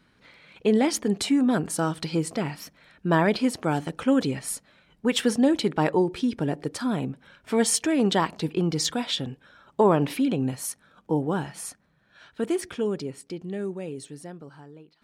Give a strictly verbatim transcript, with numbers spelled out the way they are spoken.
In less than two months after his death, married his brother Claudius, which was noted by all people at the time for a strange act of indiscretion, or unfeelingness, or worse. For this Claudius did no ways resemble her late